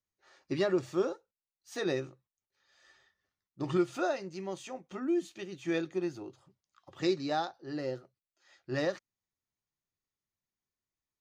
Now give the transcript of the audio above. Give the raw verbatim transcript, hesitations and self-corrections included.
eh bien le feu s'élève. Donc le feu a une dimension plus spirituelle que les autres. Après, il y a l'air. L'air